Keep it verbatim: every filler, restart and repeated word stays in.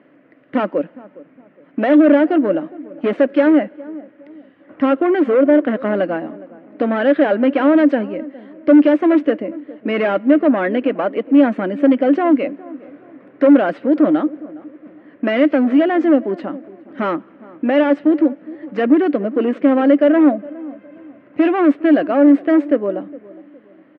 ठाकुर, मैं घुर्रा कर बोला, ये सब क्या है? ठाकुर ने जोरदार कहकहा लगाया। तुम्हारे ख्याल में क्या होना चाहिए? तुम क्या समझते थे मेरे आदमी को मारने के बाद इतनी आसानी से निकल जाओगे? तुम राजपूत हो ना? मैंने तंजिया लहजे में पूछा। हाँ, मैं राजपूत हूँ, जब भी तो तुम्हें पुलिस के हवाले कर रहा हूँ। फिर वो हंसने लगा और हंसते हंसते बोला,